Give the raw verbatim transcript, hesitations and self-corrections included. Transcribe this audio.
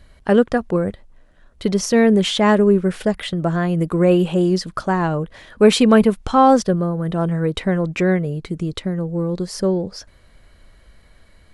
I looked upward, to discern the shadowy reflection behind the grey haze of cloud, where she might have paused a moment on her eternal journey to the eternal world of souls.